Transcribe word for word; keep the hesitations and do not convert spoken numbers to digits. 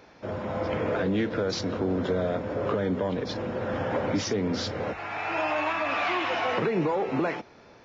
A new person called uh, Graham Bonnet. He sings. Ringo Black.